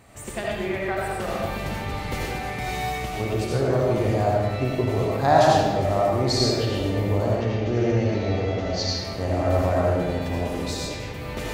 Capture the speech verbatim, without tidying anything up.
It's kind of big across the world. We're just very lucky to have people who are passionate about research and renewable energy really making a difference in our environment.